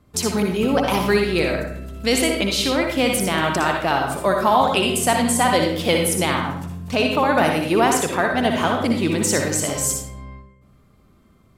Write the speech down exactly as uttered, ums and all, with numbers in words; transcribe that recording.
To renew every year. Visit insure kids now dot gov or call eight seven seven kids now. Paid for by the U S Department of Health and Human Services.